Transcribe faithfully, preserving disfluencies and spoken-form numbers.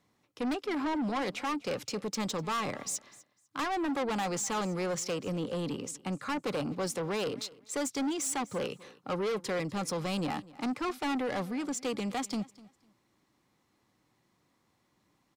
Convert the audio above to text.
can make your home more attractive to potential buyers. I remember when I was selling real estate in the eighties, and carpeting was the rage, says Denise Suppley, a realtor in Pennsylvania and co-founder of real estate investing